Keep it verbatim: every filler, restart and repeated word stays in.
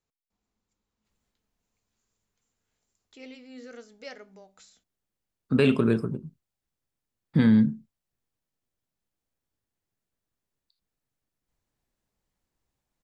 телевизор Sberbox. बिल्कुल बिल्कुल बिल्कुल। हम्म।